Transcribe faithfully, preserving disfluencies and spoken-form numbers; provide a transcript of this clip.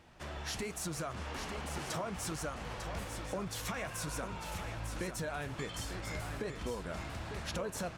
Steht zusammen, träumt zusammen und feiert zusammen. Bitte ein Bit. Bitburger. Stolzer